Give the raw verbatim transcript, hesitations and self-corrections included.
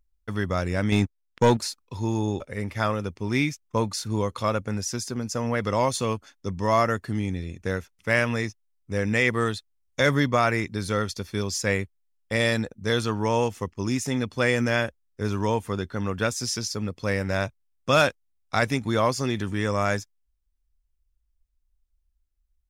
everybody. I mean, folks who encounter the police, folks who are caught up in the system in some way, but also the broader community, their families, their neighbors. Everybody deserves to feel safe. And there's a role for policing to play in that. There's a role for the criminal justice system to play in that. But I think we also need to realize